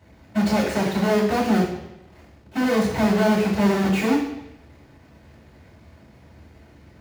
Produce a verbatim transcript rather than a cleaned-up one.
and takes after her godly. Heroes pay well for telemetry.